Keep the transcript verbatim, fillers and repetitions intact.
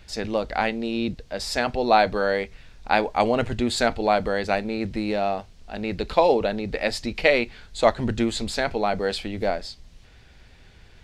said, look, I need a sample library. I, I want to produce sample libraries. I need the uh, I need the code. I need the S D K so I can produce some sample libraries for you guys.